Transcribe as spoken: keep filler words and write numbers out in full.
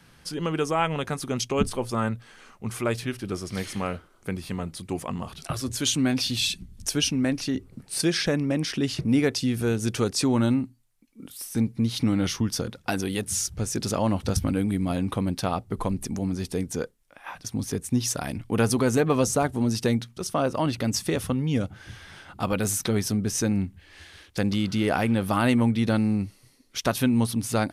du dir immer wieder sagen und dann kannst du ganz stolz drauf sein und vielleicht hilft dir das das nächste Mal, wenn dich jemand so doof anmacht. Also zwischenmenschlich, zwischenmenschlich, zwischenmenschlich negative Situationen sind nicht nur in der Schulzeit. Also jetzt passiert es auch noch, dass man irgendwie mal einen Kommentar abbekommt, wo man sich denkt, ja, das muss jetzt nicht sein. Oder sogar selber was sagt, wo man sich denkt, das war jetzt auch nicht ganz fair von mir. Aber das ist, glaube ich, so ein bisschen dann die, die eigene Wahrnehmung, die dann stattfinden muss, um zu sagen,